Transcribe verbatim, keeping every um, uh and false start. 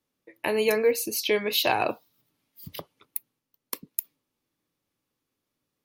and a younger sister, Michelle.